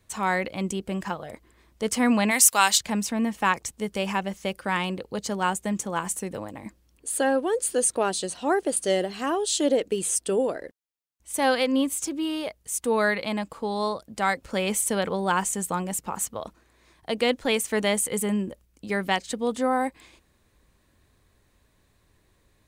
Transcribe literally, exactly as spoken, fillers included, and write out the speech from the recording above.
hard, and deep in color. The term winter squash comes from the fact that they have a thick rind, which allows them to last through the winter. So once the squash is harvested, how should it be stored? So it needs to be stored in a cool, dark place so it will last as long as possible. A good place for this is in your vegetable drawer.